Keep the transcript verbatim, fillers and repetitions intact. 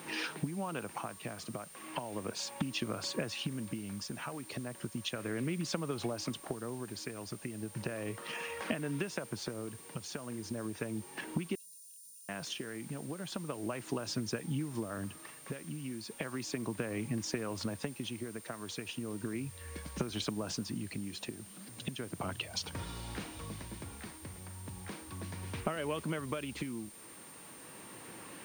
We wanted a podcast about all of us, each of us as human beings, and how we connect with each other, and maybe some of those lessons poured over to sales at the end of the day. And in this episode of Selling Isn't Everything, we get to ask Sherry, you know, what are some of the life lessons that you've learned that you use every single day in sales? And I think as you hear the conversation, you'll agree, those are some lessons that you can use too. Enjoy the podcast. All right, welcome everybody to